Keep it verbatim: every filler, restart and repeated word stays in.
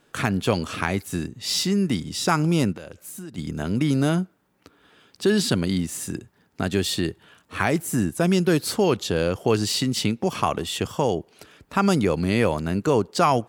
看重孩子心理上面的自理能力呢？这是什么意思？那就是孩子在面对挫折或是心情不好的时候，他们有没有能够照